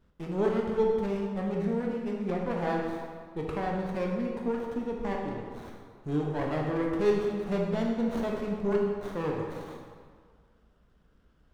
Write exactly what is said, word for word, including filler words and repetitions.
In order to obtain a majority in the upper house, the Commons had recourse to the populace, who on other occasions had done them such important service.